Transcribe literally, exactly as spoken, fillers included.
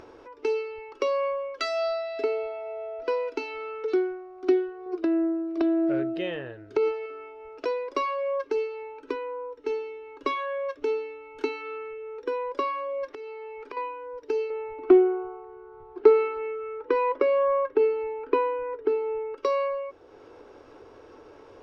Again.